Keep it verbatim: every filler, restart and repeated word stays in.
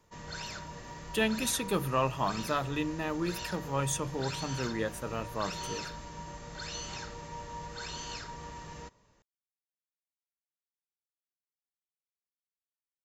Dengys y gyfrol hon ddarlun newydd cyfoes o holl amrywiaeth yr arfordir.